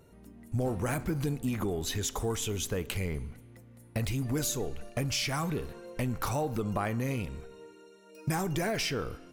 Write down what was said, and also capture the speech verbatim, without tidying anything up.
More rapid than eagles his coursers they came, and he whistled and shouted and called them by name. "Now, Dasher,